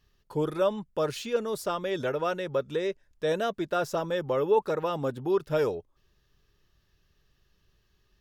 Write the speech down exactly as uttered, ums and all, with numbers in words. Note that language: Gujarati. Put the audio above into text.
ખુર્રમ પર્શિયનો સામે લડવાને બદલે તેના પિતા સામે બળવો કરવા મજબૂર થયો.